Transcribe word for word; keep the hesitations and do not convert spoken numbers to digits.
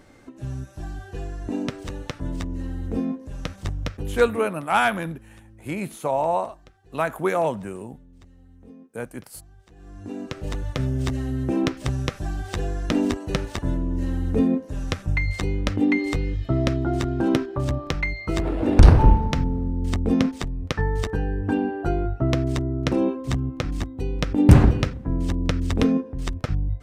Children, and I mean, he saw, like we all do, that it's